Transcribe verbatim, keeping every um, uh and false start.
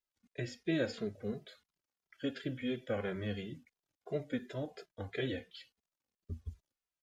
S P à son compte, rétribuée par la mairie, compétente en kayak.